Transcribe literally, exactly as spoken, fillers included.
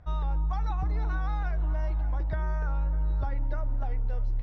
Follow on your heart, make my girl light up, light up.